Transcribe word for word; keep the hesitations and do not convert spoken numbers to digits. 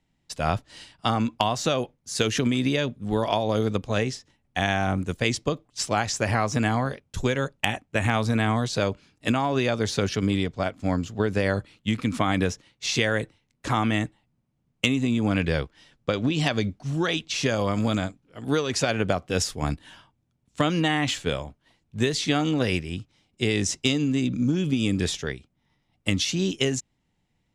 stuff. Um, also, social media, we're all over the place. Um, the Facebook slash the Housing Hour, Twitter at the Housing Hour. So, and all the other social media platforms, we're there. You can find us, share it, comment, anything you want to do. But we have a great show. I want to, I'm really excited about this one. From Nashville, this young lady is in the movie industry, and she is